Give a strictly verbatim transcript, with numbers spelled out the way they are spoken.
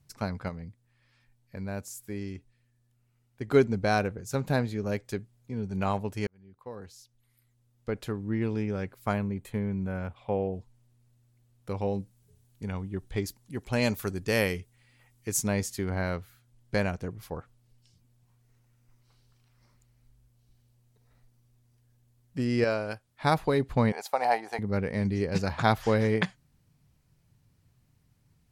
climb coming, and that's the the good and the bad of it. Sometimes you like to, you know, the novelty of a new course, but to really like finely tune the whole, the whole, you know, your pace, your plan for the day, it's nice to have been out there before. The uh, halfway point, it's funny how you think about it, Andy, as a halfway